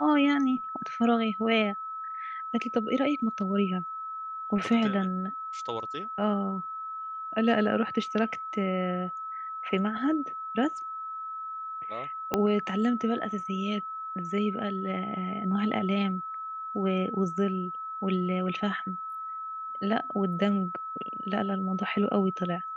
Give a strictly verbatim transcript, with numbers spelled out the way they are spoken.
اه يعني وقت فراغي هواية. قالت لي طب ايه رأيك ما تطوريها؟ انت وفعلا. مش طورتيها؟ اه. لا لا، رحت اشتركت آه، في معهد رسم، اه. واتعلمت بقى الأساسيات. ازاي بقى ال- آه، انواع الأقلام و- والظل وال- والفحم، لا والدمج. لا لا، الموضوع حلو قوي طلع.